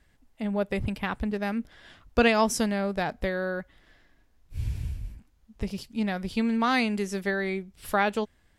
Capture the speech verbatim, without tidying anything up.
and what they think happened to them. But I also know that they're, the, you know, the human mind is a very fragile,